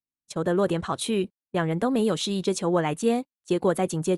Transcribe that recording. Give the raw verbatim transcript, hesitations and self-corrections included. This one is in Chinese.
球的落点跑去，两人都没有示意这球我来接，结果在警戒